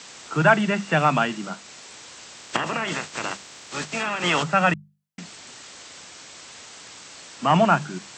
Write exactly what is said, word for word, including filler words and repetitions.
下り列車が参ります。危ないですから内側にお下がり。まもなく